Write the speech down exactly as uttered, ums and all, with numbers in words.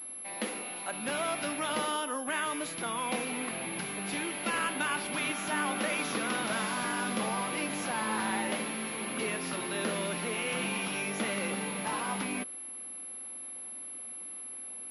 Another run around the stone to find my sweet salvation. I'm on inside, it's a little hazy. I'll be